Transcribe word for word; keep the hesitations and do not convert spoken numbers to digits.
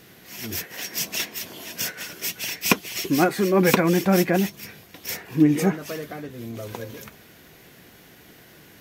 मासु नभेटाउने तरिकाले मिल्छ।